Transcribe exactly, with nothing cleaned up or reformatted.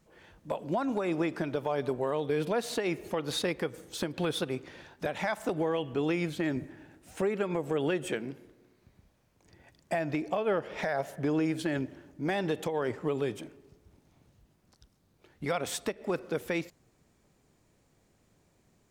But one way we can divide the world is, let's say, for the sake of simplicity, that half the world believes in freedom of religion and the other half believes in mandatory religion. You got to stick with the faith.